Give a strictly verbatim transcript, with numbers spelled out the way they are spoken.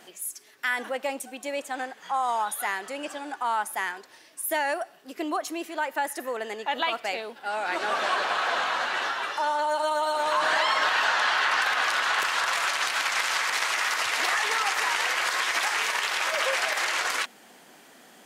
And we're going to be doing it on an R sound, doing it on an R sound. So, you can watch me if you like, first of all, and then you can I'd copy. I'd like to. All right, no problem. Oh.